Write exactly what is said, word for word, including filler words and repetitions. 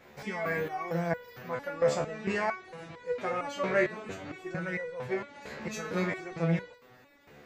En la hora marcando esa tendría, estar a la sombra y todo, vigilando y actuación y sobre todo vigilando también